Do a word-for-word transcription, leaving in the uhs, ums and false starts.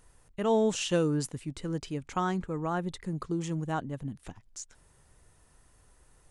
It all shows the futility of trying to arrive at a conclusion without definite facts.